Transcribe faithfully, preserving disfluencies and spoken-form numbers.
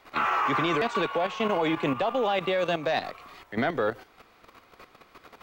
You can either answer the question or you can double I dare them back. Remember,